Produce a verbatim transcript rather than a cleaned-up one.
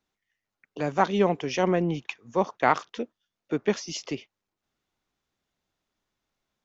La variante germanique Workhard peut persister.